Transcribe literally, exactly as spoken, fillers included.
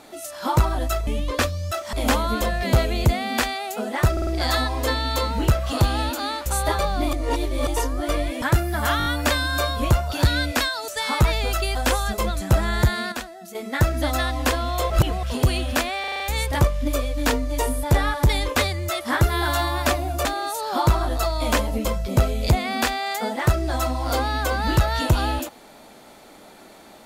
It's harder every day, but I know we can't stop living this way. I know it gets hard for us sometimes, and I know we can't stop living this life. I know it's harder every day, but I know we can't.